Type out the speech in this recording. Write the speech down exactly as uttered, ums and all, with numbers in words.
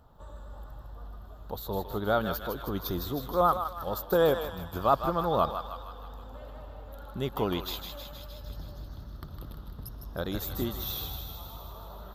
Posle ovog proigravanja Stojkovića iz ugla ostaje dva prema nula. Nikolić. Ristić.